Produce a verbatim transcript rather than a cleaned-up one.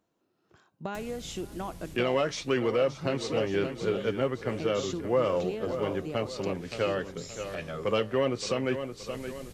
Buyers should not adopt. You know, actually, without penciling it, it, it never comes out as well as when you pencil in the character. I know. But I've gone to so many...